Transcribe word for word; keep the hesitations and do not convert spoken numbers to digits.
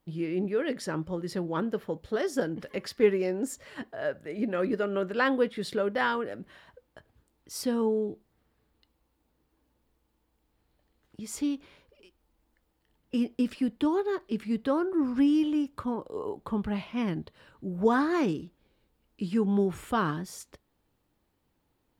You, in your example, is a wonderful, pleasant experience. Uh, you know, you don't know the language, you slow down. So, you see, if you don't, if you don't really co- comprehend why you move fast,